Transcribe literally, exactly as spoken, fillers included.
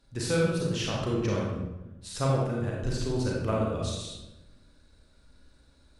The servants of the chateau joined them. Some of them had pistols and blunderbusses.